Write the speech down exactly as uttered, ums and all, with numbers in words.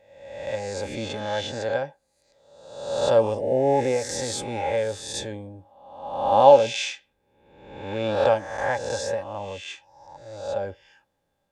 as a few generations ago. So with all the access we have to knowledge, we don't practice that knowledge. So